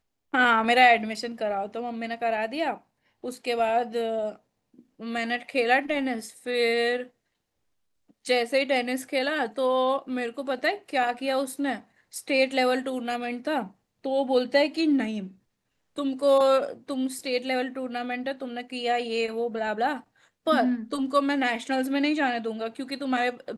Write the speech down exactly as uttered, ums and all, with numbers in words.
हाँ, मेरा एडमिशन कराओ तो मम्मी ने करा दिया। उसके बाद अ, मैंने खेला टेनिस। फिर जैसे ही टेनिस खेला तो मेरे को पता है क्या किया उसने। स्टेट लेवल टूर्नामेंट था। तो वो बोलता है कि नहीं, तुमको तुम स्टेट लेवल टूर्नामेंट है, तुमने किया ये वो ब्ला ब्ला, पर हम्म। तुमको मैं नेशनल्स में नहीं जाने दूंगा क्योंकि तुम्हारे